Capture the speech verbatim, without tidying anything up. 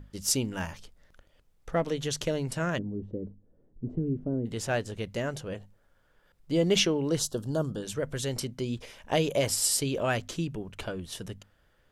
it seemed like. Probably just killing time, Wu said, until he finally decides to get down to it. The initial list of numbers represented the A S C I keyboard codes for the